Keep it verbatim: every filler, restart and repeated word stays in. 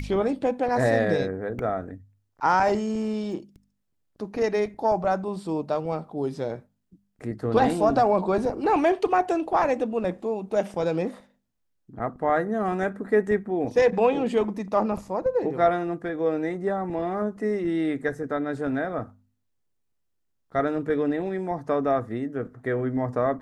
que eu nem pego pegar É ascendente. verdade. Aí, tu querer cobrar dos outros alguma coisa. Que tu Tu é foda nem. alguma coisa? Não, mesmo tu matando quarenta bonecos, tu, tu é foda mesmo. Rapaz, não, né? Porque, tipo, Ser bom em um o, jogo te torna foda, o Dejo. cara não pegou nem diamante e quer sentar na janela. O cara não pegou nenhum imortal da vida, porque o imortal